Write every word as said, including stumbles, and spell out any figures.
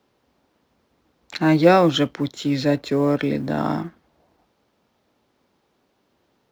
а я уже пути затерли да